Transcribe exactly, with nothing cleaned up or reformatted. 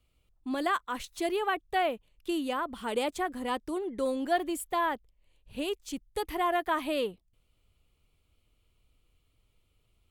मला आश्चर्य वाटतंय की या भाड्याच्या घरातून डोंगर दिसतात. हे चित्तथरारक आहे!